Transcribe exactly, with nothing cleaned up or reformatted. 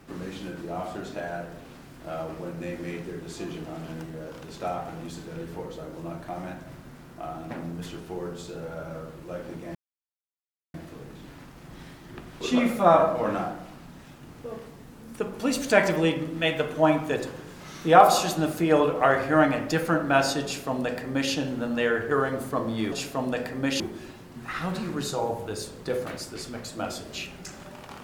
information that the officers had uh, when they made their decision on the, uh, the stop and use of deadly force. I will not comment on Mister Ford's uh, likely gang affiliation. Chief, uh, or not. The Police Protective League made the point that the officers in the field are hearing a different message from the commission than they're hearing from you, from the commission. How do you resolve this difference, this mixed message?